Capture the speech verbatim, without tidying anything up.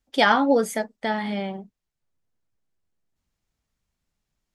क्या हो सकता है?